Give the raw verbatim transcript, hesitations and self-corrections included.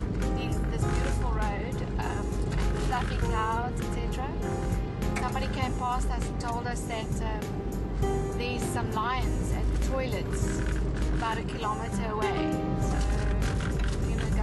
These, this beautiful road, um, fluffy clouds, et cetera. Somebody came past us and told us that um, there's some lions at the toilets about a kilometer away. So